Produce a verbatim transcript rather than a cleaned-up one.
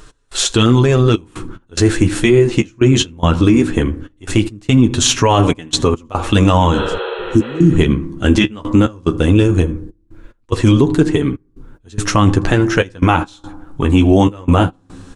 sternly aloof, as if he feared his reason might leave him if he continued to strive against those baffling eyes, who knew him and did not know that they knew him, but who looked at him as if trying to penetrate a mask when he wore no mask.